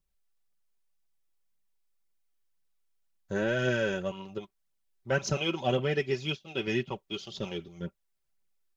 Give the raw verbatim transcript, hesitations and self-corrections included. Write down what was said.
He, anladım. Ben sanıyorum arabayla geziyorsun da veri topluyorsun sanıyordum ben.